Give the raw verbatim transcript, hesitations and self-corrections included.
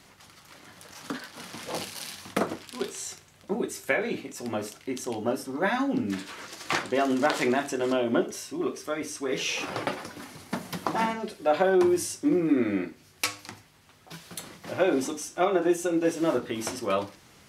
Oh, it's oh, it's very. It's almost. It's almost round. I'll be unwrapping that in a moment. Oh, looks very swish. And the hose. Mmm. The hose looks. Oh no, there's um, there's another piece as well.